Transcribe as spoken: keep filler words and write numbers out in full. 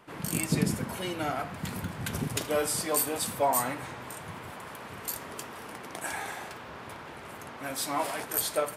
easiest to clean up. It does seal just fine. And it's not like this stuff